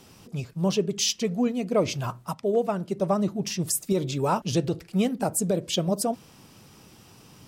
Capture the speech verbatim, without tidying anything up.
nich może być szczególnie groźna, a połowa ankietowanych uczniów stwierdziła, że dotknięta cyberprzemocą